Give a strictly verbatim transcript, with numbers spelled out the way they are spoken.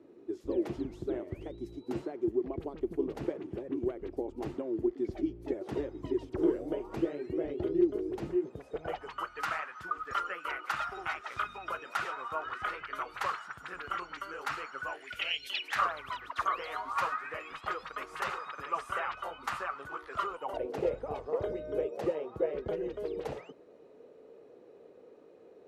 It's so too savage. Khakis keep me sagging with my pocket full of fatty. Fatty rag across my dome with this heat that's heavy. This good make gang bang music. Niggas with them attitudes that stay acting fool, acting fool. But them killers always taking on first. To the Louisville niggas always banging and clanging. To every soldier that is still for they say. For the low down homies selling with the hood on their neck. Uh-huh. We make gang bang music.